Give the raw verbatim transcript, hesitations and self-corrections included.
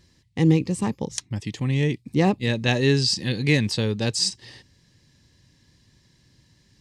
and make disciples. Matthew twenty-eight. Yep. Yeah, that is, again, so that's